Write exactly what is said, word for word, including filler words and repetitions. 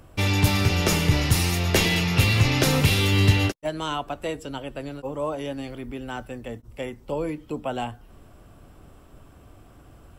Yan mga kapatid, so nakita nyo na puro, ayan na yung reveal natin kay, kay Toy two pala.